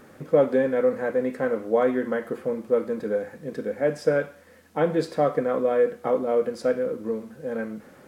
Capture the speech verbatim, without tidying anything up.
plugged in. I don't have any kind of wired microphone plugged into the into the headset. I'm just talking out loud, out loud inside a room, and I'm